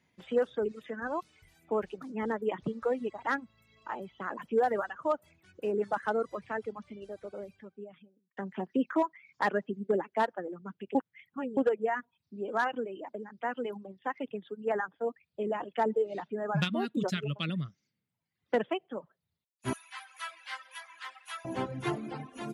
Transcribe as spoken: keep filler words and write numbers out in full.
ansioso, ilusionado, porque mañana, día cinco, llegarán a esa a la ciudad de Badajoz. El embajador postal que hemos tenido todos estos días en San Francisco ha recibido la carta de los más pequeños y pudo ya llevarle y adelantarle un mensaje que en su día lanzó el alcalde de la ciudad de Badajoz. Vamos a escucharlo, Paloma. Perfecto.